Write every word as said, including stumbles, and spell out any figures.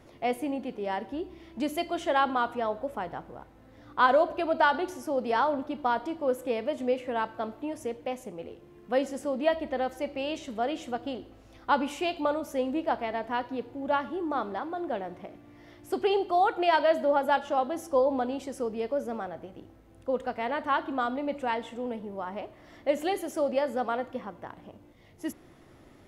ऐसी नीति तैयार की जिससे कुछ शराब माफियाओं को फायदा हुआ। आरोप के मुताबिक सिसोदिया उनकी पार्टी को इसके एवज में शराब कंपनियों से पैसे मिले। वहीं सिसोदिया की तरफ से पेश वरिष्ठ वकील अभिषेक मनु सिंघवी का कहना था कि ये पूरा ही मामला मनगढ़ंत है। सुप्रीम कोर्ट ने अगस्त दो हज़ार चौबीस को मनीष सिसोदिया को जमानत दे दी। कोर्ट का कहना था कि मामले में ट्रायल शुरू नहीं हुआ है, इसलिए सिसोदिया जमानत के हकदार हैं।